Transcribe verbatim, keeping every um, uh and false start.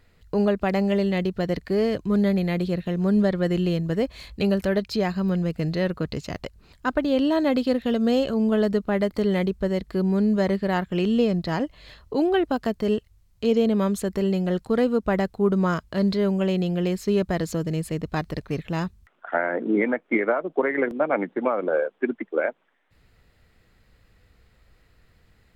உங்கள் படங்களில் நடிப்பதற்கு முன்னணி நடிகர்கள் முன் வருவதில்லை என்பது நீங்கள் தொடர்ச்சியாக முன்வைக்கின்ற ஒரு குற்றச்சாட்டு. அப்படி எல்லா நடிகர்களுமே உங்களது படத்தில் நடிப்பதற்கு முன் வருகிறார்கள் இல்லை என்றால் உங்கள் பக்கத்தில் ஏதேனும் அம்சத்தில் நீங்கள் குறைவுபடக்கூடுமா என்று உங்களை நீங்களே சுய பரிசோதனை செய்து பார்த்திருக்கிறீர்களா? எனக்கு ஏதாவது குறைகள் இருந்தால் நான் நிச்சயமா அதில் திருத்திக்குவேன்.